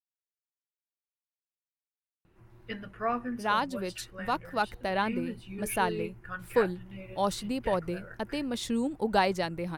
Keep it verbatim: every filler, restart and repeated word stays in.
ਰਾਜ ਵਿੱਚ ਵੱਖ ਵੱਖ ਤਰ੍ਹਾਂ ਦੇ ਮਸਾਲੇ, ਫੁੱਲ, ਔਸ਼ਧੀ ਪੌਦੇ ਅਤੇ ਮਸ਼ਰੂਮ ਉਗਾਏ ਜਾਂਦੇ ਹਨ।